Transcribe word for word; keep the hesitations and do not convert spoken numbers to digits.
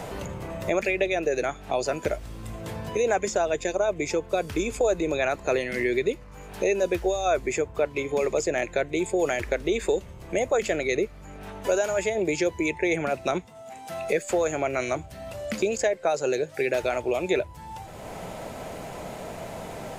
එම ට්‍රේඩ් එක යන දෙදෙනා අවසන් කරා. ඉතින් අපි සාකච්ඡා කරා බිෂොප් කාඩ් ඩී ෆෝර් ඇදීම ගැනත් කලින් වීඩියෝ එකේදී. ඉතින් අපි කිව්වා බිෂොප් කාඩ් ඩී ෆෝර් ඊට පස්සේ night card D for night card D for මේ පොසිෂන් එකේදී ප්‍රධාන වශයෙන් බිෂොප් ඊ ත්‍රී එහෙම නැත්නම් එෆ් ෆෝර් එහෙම නැත්නම් කිං සයිඩ් කාසල් එක ක්‍රීඩා කරන්න පුළුවන් කියලා.